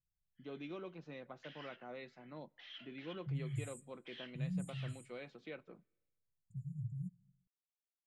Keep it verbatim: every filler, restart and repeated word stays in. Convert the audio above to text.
Yo digo lo que se me pasa por la cabeza, no, yo digo lo que yo quiero porque también a veces pasa mucho eso, ¿cierto?